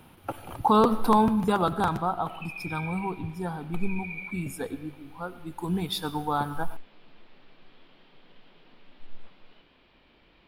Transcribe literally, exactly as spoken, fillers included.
Col Tom Byabagamba akurikiranyweho ibyaha birimo gukwiza ibihuha bigomesha rubanda